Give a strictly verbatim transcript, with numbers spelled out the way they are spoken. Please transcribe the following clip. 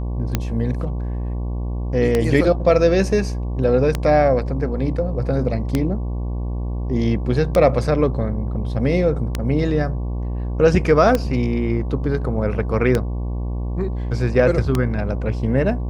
en Xochimilco. Eh, y yo he ido eso, un par de veces, y la verdad está bastante bonito, bastante tranquilo. Y pues es para pasarlo con, con tus amigos, con tu familia. Ahora sí que vas y tú pides como el recorrido. mm, Entonces ya te pero suben a la trajinera